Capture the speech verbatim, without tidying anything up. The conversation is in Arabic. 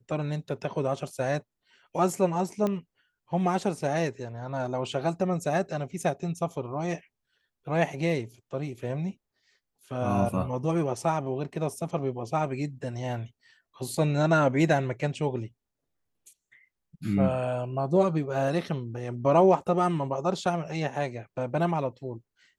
تضطر ان انت تاخد عشر ساعات. واصلا اصلا هم عشر ساعات، يعني انا لو شغال ثمان ساعات انا في ساعتين سفر رايح رايح جاي في الطريق، فاهمني؟ اه فاهم. فالموضوع بيبقى صعب، وغير كده السفر بيبقى صعب جدا يعني، خصوصا ان انا بعيد عن مكان شغلي. امم. فالموضوع بيبقى رخم، يعني بروح طبعا ما بقدرش اعمل اي حاجه، فبنام على طول.